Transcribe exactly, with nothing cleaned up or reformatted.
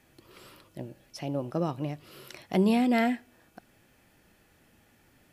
ชายหนุ่มก็บอกเนี่ยอันเนี้ยนะ